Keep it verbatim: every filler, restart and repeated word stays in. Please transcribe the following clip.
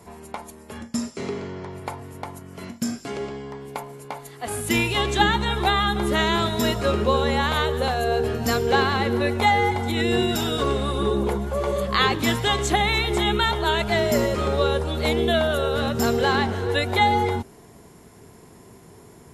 I see you driving around town with the boy I love, and I'm like, forget you. I guess the change in my pocket wasn't enough. I'm like, forget